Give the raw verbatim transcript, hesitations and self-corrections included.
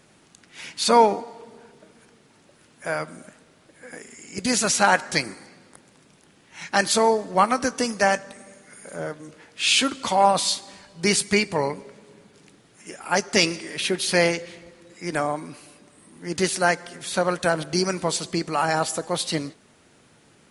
So, um, it is a sad thing. And so one of the things that um, should cause these people, I think, should say, you know, it is like several times demon-possessed people, I ask the question,